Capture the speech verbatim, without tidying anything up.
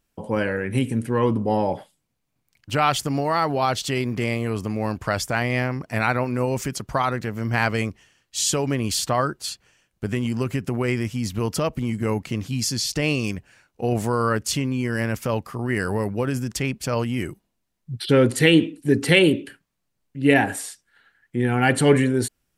player, and he can throw the ball. Josh, the more I watch Jayden Daniels, the more impressed I am. And I don't know if it's a product of him having so many starts, but then you look at the way that he's built up and you go, can he sustain over a ten-year N F L career? Or what does the tape tell you? So tape, the tape, yes. You know, and I told you this